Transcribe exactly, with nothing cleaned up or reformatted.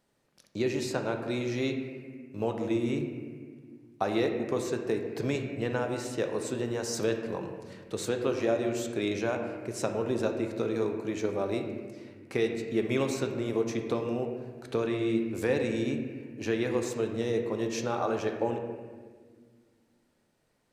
Ježiš sa na kríži modlí a je uprostred tej tmy, nenávisti a odsúdenia svetlom. To svetlo žiari už z kríža, keď sa modlí za tých, ktorí ho ukrižovali, keď je milosrdný voči tomu, ktorý verí, že jeho smrť nie je konečná, ale že on